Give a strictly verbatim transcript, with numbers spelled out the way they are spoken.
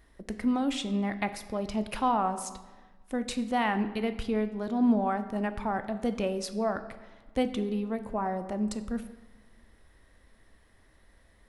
but the commotion their exploit had caused, for to them it appeared little more than a part of the day's work that duty required them to perform.